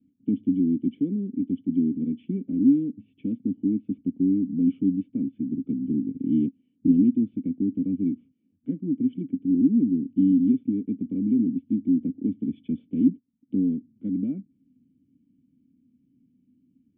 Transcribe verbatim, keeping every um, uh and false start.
То, что делают ученые, и то, что делают врачи, они сейчас находятся в такой большой дистанции друг от друга, и наметился какой-то разрыв. Как вы пришли к этому выводу, и если эта проблема действительно так остро сейчас стоит, то когда